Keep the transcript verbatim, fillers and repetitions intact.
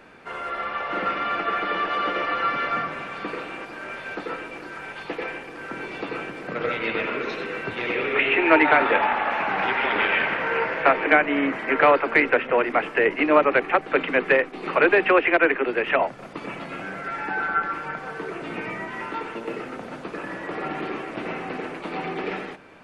新乗り患者、さすがに床を得意としておりまして、入りの技でピタッと決めて、これで調子が出てくるでしょう。